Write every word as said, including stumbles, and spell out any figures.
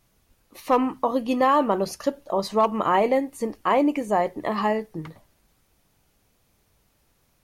Vom Originalmanuskript aus Robben Island sind einige Seiten erhalten.